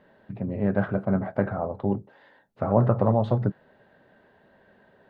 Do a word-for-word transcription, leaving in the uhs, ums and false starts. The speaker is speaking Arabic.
كيميائية داخلة فأنا محتاجها على طول. فهو أنت طالما وصلت